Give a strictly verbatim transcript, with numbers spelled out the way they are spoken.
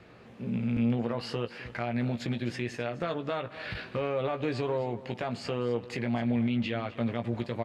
Nu vreau să, ca nemulțumitul să iese la darul, dar la doi zero puteam să ținem mai mult mingea pentru că am făcut câteva